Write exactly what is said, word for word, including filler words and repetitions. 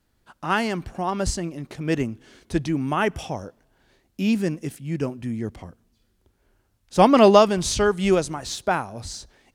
I am promising and committing to do my part, even if you don't do your part. So I'm going to love and serve you as my spouse,